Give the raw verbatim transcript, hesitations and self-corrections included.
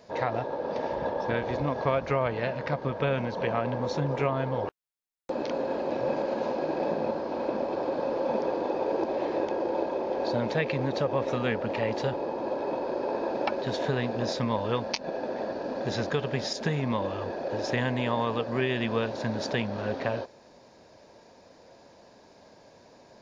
colour. So if he's not quite dry yet, a couple of burners behind him will soon dry him off. So I'm taking the top off the lubricator, just filling it with some oil. This has got to be steam oil. It's the only oil that really works in the steam loco.